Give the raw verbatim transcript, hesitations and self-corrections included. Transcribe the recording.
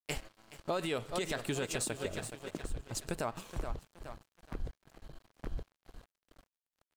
Oddio, chi è che ha chiuso l'accesso a chiave? Aspetta, ma...